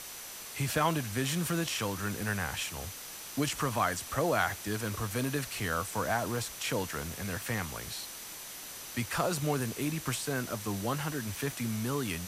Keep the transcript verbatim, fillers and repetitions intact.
He founded Vision for the Children International, which provides proactive and preventative care for at-risk children and their families. Because more than eighty percent of the one hundred fifty million